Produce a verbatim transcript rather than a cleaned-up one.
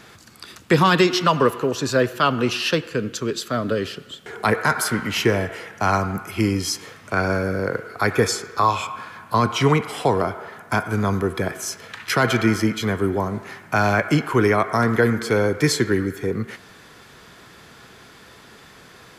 Behind each number, of course, is a family shaken to its foundations. I absolutely share um, his, uh, I guess, our, our joint horror at the number of deaths. Tragedies, each and every one. Uh, equally, I, I'm going to disagree with him.